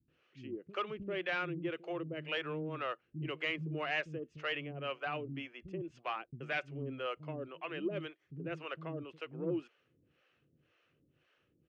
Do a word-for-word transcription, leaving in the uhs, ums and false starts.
year. Couldn't we trade down and get a quarterback later on, or you know, gain some more assets trading out of? That would be the ten spot, because that's when the Cardinals. I mean eleven, because that's when the Cardinals took Rose.